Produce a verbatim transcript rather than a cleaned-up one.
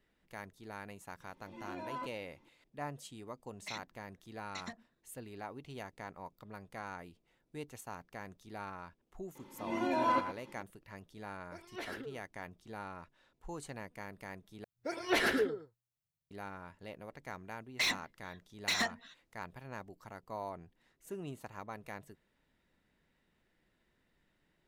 การกีฬาในสาขาต่างๆได้แก่ด้านชีวกลศาสตร์การกีฬาสรีรวิทยาการออกกำลังกายเวชศาสตร์การกีฬาผู้ฝึกสอนกีฬาและการฝึกทางกีฬาจิตวิทยาการกีฬาโภชนาการการกีฬากีฬาและนวัตกรรมด้านวิทยาศาสตร์การกีฬาการพัฒนาบุคลากรซึ่งมีสถาบันการศึก